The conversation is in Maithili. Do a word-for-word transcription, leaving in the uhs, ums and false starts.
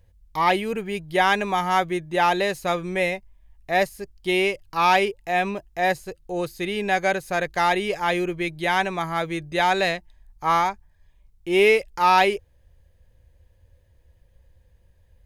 आयुर्विज्ञान महाविद्यालयसभमे एस.के.आइ.एम.एस. ओ श्रीनगर सरकारी आयुर्विज्ञान महाविद्यालय आ ए.आइ.